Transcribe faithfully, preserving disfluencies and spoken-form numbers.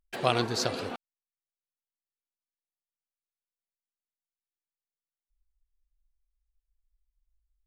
Spannende Sache.